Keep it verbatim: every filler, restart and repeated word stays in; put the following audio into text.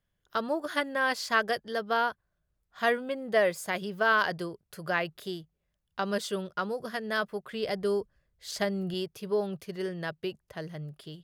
ꯑꯃꯨꯛ ꯍꯟꯅ ꯁꯥꯒꯠꯂꯕ ꯍꯔꯃꯤꯟꯗꯔ ꯁꯥꯍꯤꯕ ꯑꯗꯨ ꯊꯨꯒꯥꯏꯈꯤ ꯑꯃꯁꯨꯡ ꯑꯃꯨꯛ ꯍꯟꯅ ꯄꯨꯈ꯭ꯔꯤ ꯑꯗꯨ ꯁꯟꯒꯤ ꯊꯤꯕꯣꯡ ꯊꯤꯔꯤꯜꯅ ꯄꯤꯛ ꯊꯜꯍꯟꯈꯤ꯫